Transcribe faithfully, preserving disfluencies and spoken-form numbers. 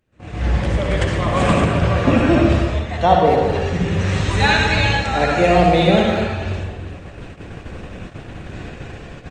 Acabou. Aqui é uma minha.